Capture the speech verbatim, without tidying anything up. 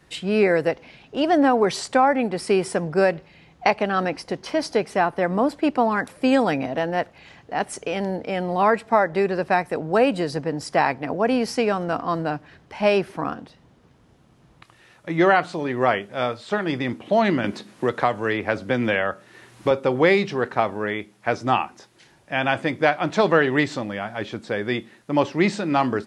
year that even though we're starting to see some good economic statistics out there, most people aren't feeling it, and that that's in in large part due to the fact that wages have been stagnant. What do you see on the on the pay front? You're absolutely right. Uh, certainly the employment recovery has been there, but the wage recovery has not. And I think that until very recently, I, I should say, the, the most recent numbers